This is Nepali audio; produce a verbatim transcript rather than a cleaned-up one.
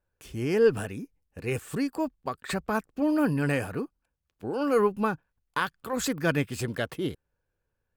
खेलभरि रेफ्रीको पक्षपातपूर्ण निर्णयहरू पूर्ण रूपमा आक्रोशित गर्ने किसिमका थिए।